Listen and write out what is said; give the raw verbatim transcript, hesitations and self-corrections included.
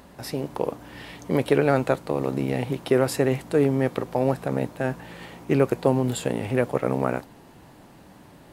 A cinco y me quiero levantar todos los días y quiero hacer esto y me propongo esta meta y lo que todo el mundo sueña es ir a correr un maratón.